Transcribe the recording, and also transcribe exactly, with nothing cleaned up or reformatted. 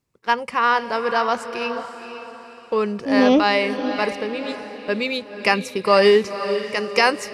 rankam, damit da was ging. Und äh, Mhm. bei, war das bei Mimi? Bei Mimi ganz viel Gold, ganz, ganz